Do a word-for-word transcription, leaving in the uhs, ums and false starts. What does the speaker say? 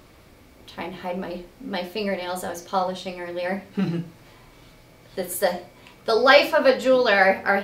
Try and hide my, my fingernails I was polishing earlier. That's the, the life of a jeweler. Our